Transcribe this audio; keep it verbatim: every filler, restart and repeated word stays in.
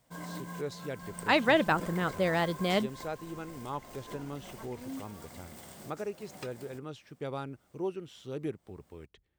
I've read about them out there, added Ned.